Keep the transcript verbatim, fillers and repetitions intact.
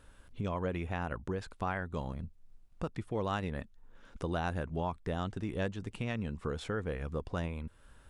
He already had a brisk fire going, but before lighting it, the lad had walked down to the edge of the canyon for a survey of the plain.